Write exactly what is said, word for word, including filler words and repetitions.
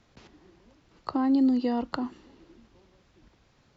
канину ярко